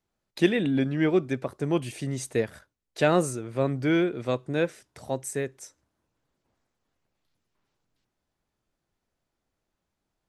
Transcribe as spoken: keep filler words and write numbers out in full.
Quel est le numéro de département du Finistère? Quinze, vingt-deux, vingt-neuf, trente-sept.